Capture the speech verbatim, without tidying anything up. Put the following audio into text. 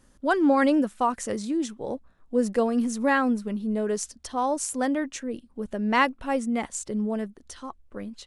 One morning the fox, as usual, was going his rounds when he noticed a tall, slender tree with a magpie's nest in one of the top branches.